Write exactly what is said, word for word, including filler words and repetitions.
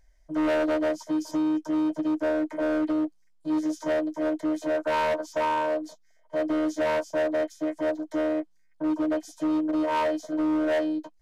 The alien S V C three barcode uses telemetry to survive the signs, and is also an extra filter with an extremely high slew rate.